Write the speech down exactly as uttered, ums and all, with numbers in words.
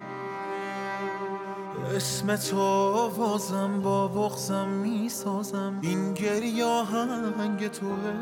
اسم تو آوازم با بغضم میسازم، این گریه آهنگ توه.